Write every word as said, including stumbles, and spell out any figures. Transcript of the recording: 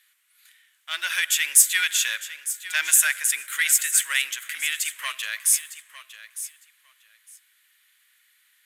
Under Ho Ching's stewardship, Temasek has increased its range of community projects